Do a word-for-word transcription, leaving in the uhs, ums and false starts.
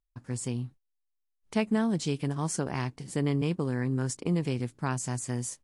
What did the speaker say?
democracy. Technology can also act as an enabler in most innovative processes.